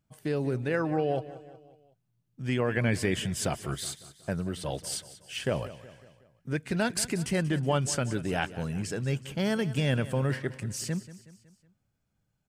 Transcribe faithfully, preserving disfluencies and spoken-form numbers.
fill in their role, the organization suffers, and the results show it. The Canucks contended once under the Aquilinis, and they can again if ownership can simply